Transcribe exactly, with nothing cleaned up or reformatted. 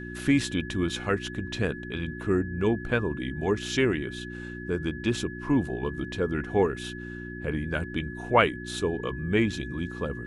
feasted to his heart's content and incurred no penalty more serious than the disapproval of the tethered horse, had he not been quite so amazingly clever.